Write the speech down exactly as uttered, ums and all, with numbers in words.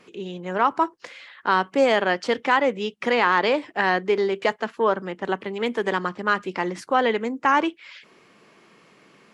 in Europa uh, per cercare di creare uh, delle piattaforme per l'apprendimento della matematica alle scuole elementari